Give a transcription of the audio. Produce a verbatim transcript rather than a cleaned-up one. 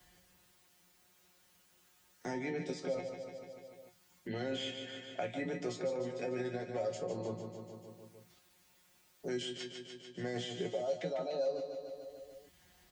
هجيب التذكرة. ماشي، هجيب التذكرة ونتقابل هناك بقى إن شاء الله. قشطة. ماشي، يبقى أكد عليا أوي.